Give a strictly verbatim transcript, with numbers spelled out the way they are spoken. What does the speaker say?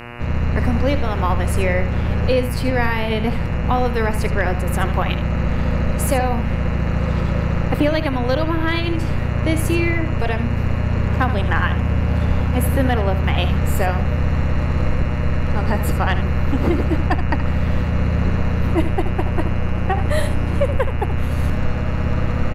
or complete them all this year, is to ride all of the rustic roads at some point. So I feel like I'm a little behind this year, but I'm probably not. It's the middle of May, so oh, that's fun.